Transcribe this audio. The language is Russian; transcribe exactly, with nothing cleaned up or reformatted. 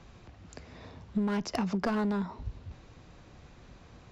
мать афгана